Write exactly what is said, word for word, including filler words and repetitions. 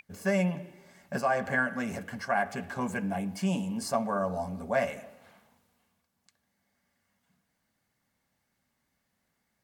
thing, as I apparently had contracted covid nineteen somewhere along the way.